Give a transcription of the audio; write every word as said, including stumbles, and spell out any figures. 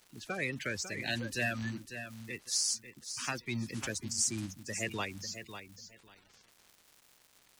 It's very interesting, very interesting. and, um, and um, it's, it's has been interesting to see the headlines. The headlines. The headlines.